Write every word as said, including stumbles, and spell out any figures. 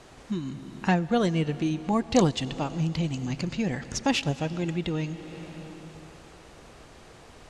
Hmm, I really need to be more diligent about maintaining my computer, especially if I'm going to be doing